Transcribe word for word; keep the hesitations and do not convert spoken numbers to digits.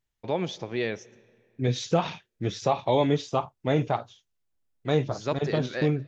الموضوع مش طبيعي يا اسطى. مش صح، مش صح، هو مش صح، ما ينفعش. ما ينفعش، ما بالظبط ينفعش ال... تكون